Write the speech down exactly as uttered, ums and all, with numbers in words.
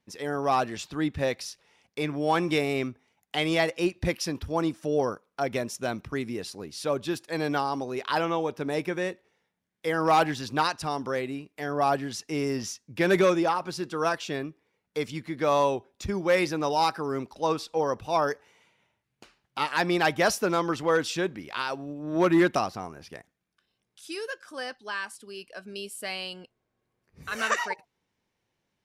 It's Aaron Rodgers, three picks in one game, and he had eight picks and twenty-four against them previously. So just an anomaly. I don't know what to make of it. Aaron Rodgers is not Tom Brady. Aaron Rodgers is going to go the opposite direction if you could go two ways in the locker room, close or apart. I mean, I guess the number's where it should be. I, what are your thoughts on this game? Cue the clip last week of me saying, I'm not afraid.